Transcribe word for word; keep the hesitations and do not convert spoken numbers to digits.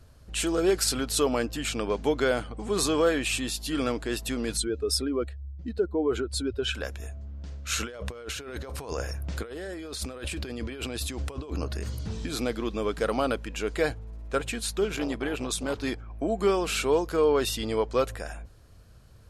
Человек с лицом античного бога, вызывающий в стильном костюме цвета сливок и такого же цвета шляпе. Шляпа широкополая, края ее с нарочитой небрежностью подогнуты. Из нагрудного кармана пиджака торчит столь же небрежно смятый угол шелкового синего платка.